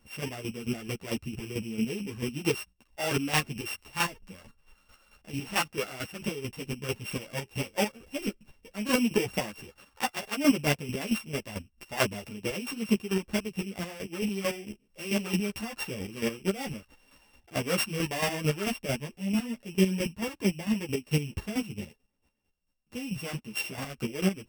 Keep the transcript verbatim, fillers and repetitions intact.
somebody does not look like people live in your neighborhood, you just automatically just tag them. And you have to, uh, sometimes you take a break and say, okay, oh, hey, I'm going to go far here. I, I, I remember back in the day, I used to, not that far back in the day, I used to listen to the Republican uh, radio, A M radio talk shows or whatever. Uh, Rush Limbaugh and the rest of them. And I, again, when Barack Obama became president, they jumped the shark or whatever